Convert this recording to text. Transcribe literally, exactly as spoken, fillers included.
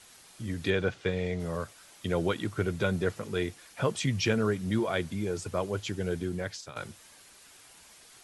you did a thing, or, you know, what you could have done differently, helps you generate new ideas about what you're going to do next time.